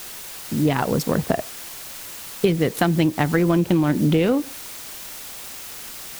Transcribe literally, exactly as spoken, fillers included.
yeah, it was worth it. Is it something everyone can learn to do?